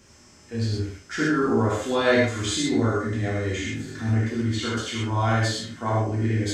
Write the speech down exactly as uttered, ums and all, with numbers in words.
as a trigger or a flag for seawater contamination. If the conductivity starts to rise, you're probably getting a